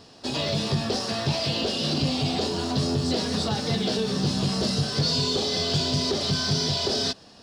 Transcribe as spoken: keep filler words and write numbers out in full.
Sounds like Debbie Blue.